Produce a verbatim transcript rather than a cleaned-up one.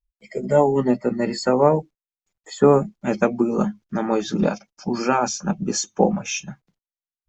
И когда он это нарисовал, всё это было, на мой взгляд, ужасно беспомощно.